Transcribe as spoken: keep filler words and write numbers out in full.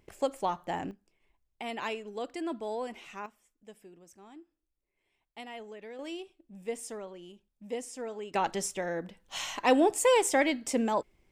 flip-flop them. And I looked in the bowl and half the food was gone. And I literally, viscerally, viscerally got disturbed. I won't say I started to melt